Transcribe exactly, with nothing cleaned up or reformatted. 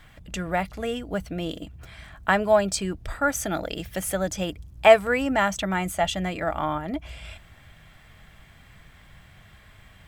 directly with me. I'm going to personally facilitate every mastermind session that you're on.